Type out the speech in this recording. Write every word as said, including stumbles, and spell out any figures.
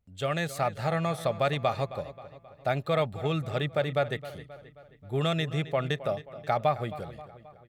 ଜଣେ ସାଧାରଣ ସବାରିବାହକ, ତାଙ୍କର ଭୁଲ୍ ଧରିପାରିବା ଦେଖି, ଗୁଣନିଧି ପଣ୍ଡିତ କାବା ହୋଇଗଲେ ।